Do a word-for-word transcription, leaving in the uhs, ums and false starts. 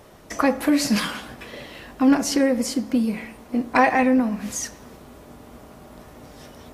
It's quite personal. I'm not sure if it should be here. I, I don't know. It's